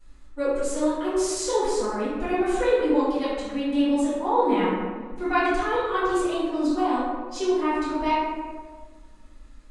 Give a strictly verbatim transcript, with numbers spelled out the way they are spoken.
wrote Priscilla. "I'm so sorry, but I'm afraid we won't get up to Green Gables at all now, for by the time Auntie's ankle is well, she will have to go back